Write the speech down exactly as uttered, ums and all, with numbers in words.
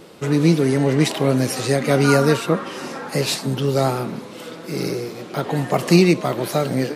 Hemos vivido y hemos visto la necesidad que había de eso, es sin duda eh, para compartir y para gozar en,